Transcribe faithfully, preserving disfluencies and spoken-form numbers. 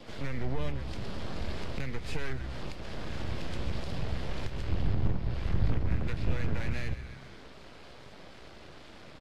number one, number two, and just slowing down now.